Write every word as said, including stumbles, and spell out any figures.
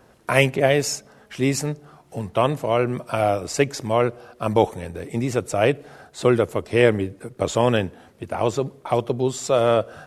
ein Gleis schließen und dann vor allem äh, sechsmal am Wochenende. In dieser Zeit soll der Verkehr mit Personen mit Autobus äh,